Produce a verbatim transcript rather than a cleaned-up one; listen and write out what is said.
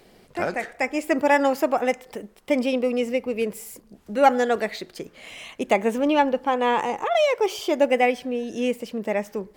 Tak, tak, tak, tak. Jestem poranną osobą, ale t- ten dzień był niezwykły, więc byłam na nogach szybciej. I tak, zadzwoniłam do pana, ale jakoś się dogadaliśmy i jesteśmy teraz tu